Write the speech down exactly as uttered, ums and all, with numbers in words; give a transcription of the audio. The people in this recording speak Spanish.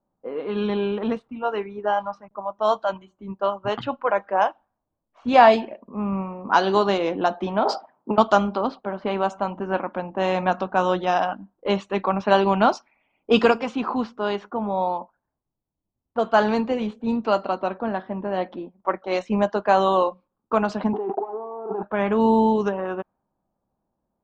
el, el- el estilo de vida, no sé, como todo tan distinto. De hecho, por acá sí hay mm, algo de latinos, no tantos, pero sí hay bastantes. De repente me ha tocado ya este, conocer algunos. Y creo que sí, justo es como totalmente distinto a tratar con la gente de aquí, porque sí me ha tocado conocer gente de Ecuador, de Perú, de,